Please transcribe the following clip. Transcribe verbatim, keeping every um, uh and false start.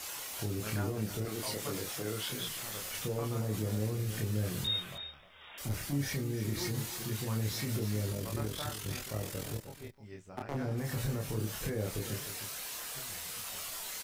πολυπληρώνει το έργο της απελευθέρωσης στο όνομα γενναιών τιμένων. Αυτή η συνείδηση είχε μια σύντομη αναδίωση στο Σπάρτακο, αλλά ανέκαθεν απορριπταία το τέτοιο.